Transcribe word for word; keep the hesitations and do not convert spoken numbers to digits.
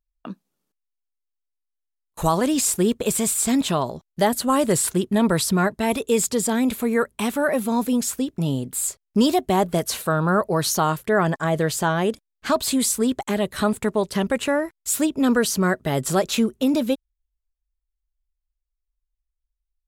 Quality sleep is essential. That's why the Sleep Number Smart Bed is designed for your ever-evolving sleep needs. Need a bed that's firmer or softer on either side? Helps you sleep at a comfortable temperature? Sleep Number Smart Beds let you individually